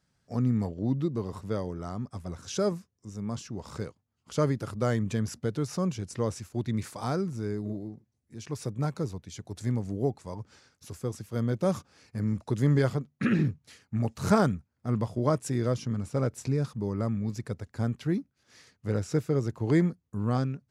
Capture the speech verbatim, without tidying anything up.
עוני מרוד ברחבי העולם, אבל עכשיו זה משהו אחר. עכשיו היא התאחדה עם ג'יימס פטרסון, שאצלו הספרות היא מפעל, זה, הוא, יש לו סדנה כזאת שכותבים עבורו כבר, סופר ספרי מתח, הם כותבים ביחד מותחן על בחורה צעירה שמנסה להצליח בעולם מוזיקת הקאנטרי, ולספר הזה קוראים Run